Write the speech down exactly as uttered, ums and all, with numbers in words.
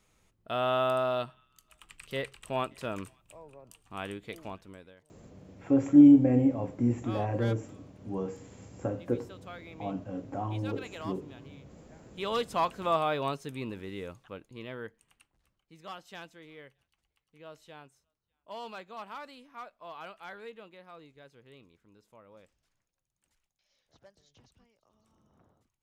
Uh, Kit Quantum. Oh god. I do Kit Quantum right there. Firstly, many of these oh, ladders crap. were sited on a downward He's not gonna get slope. Off me, man. He, he always talks about how he wants to be in the video, but he never. He's got his chance right here. He got his chance. Oh my god, how are they? How? Oh, I don't. I really don't get how these guys are hitting me from this far away. Spencer's just play.